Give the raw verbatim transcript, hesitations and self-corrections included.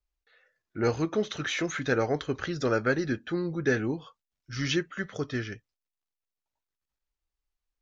Leur reconstruction fut alors entreprise dans la vallée de Tungudalur, jugée plus protégée.